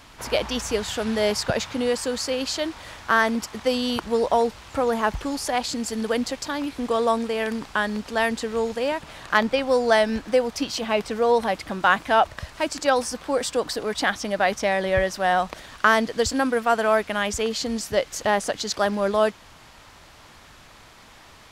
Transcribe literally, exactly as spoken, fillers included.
to get details from the Scottish Canoe Association, and they will all probably have pool sessions in the winter time. You can go along there and, and learn to roll there, and they will um, they will teach you how to roll, how to come back up, how to do all the support strokes that we were chatting about earlier as well. And there's a number of other organisations that uh, such as Glenmore Lodge